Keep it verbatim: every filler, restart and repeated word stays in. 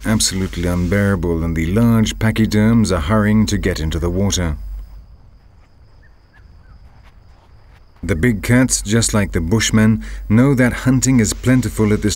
absolutely unbearable, and the large pachyderms are hurrying to get into the water. The big cats, just like the bushmen, know that hunting is plentiful at this